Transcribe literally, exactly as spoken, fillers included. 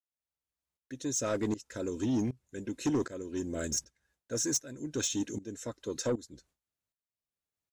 Bitte sage nicht Kalorien, wenn du Kilokalorien meinst. Das ist ein Unterschied um den Faktor tausend.